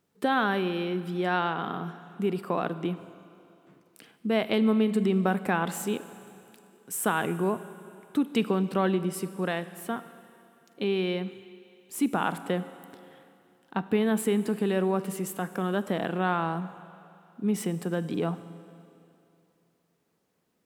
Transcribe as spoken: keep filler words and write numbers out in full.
e via di ricordi. Beh, è il momento di imbarcarsi, salgo, tutti i controlli di sicurezza e si parte. Appena sento che le ruote si staccano da terra, mi sento d'addio.